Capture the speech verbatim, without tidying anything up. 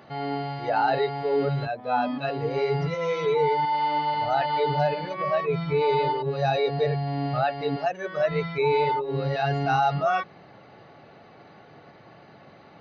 यार को लगा कलेजे, भाट भर भर के रोया। ये फिर भाट भर भर के रोया साबक